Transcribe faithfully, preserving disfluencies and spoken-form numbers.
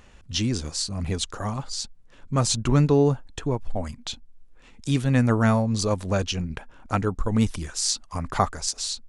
Jesus on his cross must dwindle to a point, even in the realms of legend under Prometheus on Caucasus.